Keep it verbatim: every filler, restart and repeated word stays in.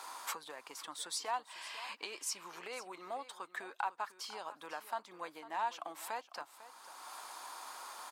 Fausse de la question sociale. Et si vous voulez, où il montre qu'à partir de la fin du Moyen-Âge, en fait,